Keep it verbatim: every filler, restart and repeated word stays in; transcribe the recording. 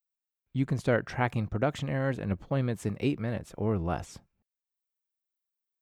You can start tracking production errors and deployments in eight minutes or less.